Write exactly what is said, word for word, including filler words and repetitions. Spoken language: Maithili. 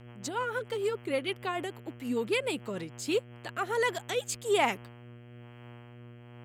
जँ अहाँ कहियो क्रेडिट कार्डक उपयोगे नहि करैत छी तऽ अहाँ लग अछि किएक?